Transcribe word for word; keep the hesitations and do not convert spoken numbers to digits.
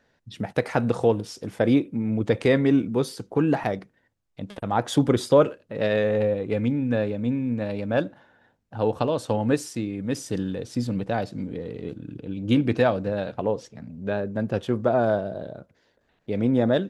مش محتاج حد خالص، الفريق متكامل، بص بكل حاجة. انت معاك سوبر ستار، آه، يمين يمين يمال. هو خلاص، هو ميسي ميسي السيزون بتاع الجيل بتاعه ده خلاص يعني. ده ده انت هتشوف بقى يمين يمال